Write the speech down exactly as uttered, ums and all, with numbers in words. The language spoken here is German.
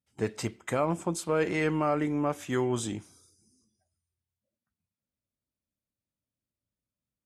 Der Tipp kam von zwei ehemaligen Mafiosi.